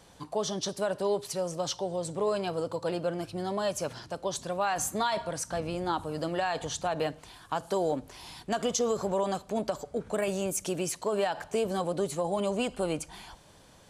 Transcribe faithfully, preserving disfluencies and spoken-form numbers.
Кожен четвертий обстріл з важкого озброєння великокаліберних мінометів. Також триває снайперська війна, повідомляють у штабі АТО. На ключових оборонних пунктах українські військові активно ведуть вогонь у відповідь.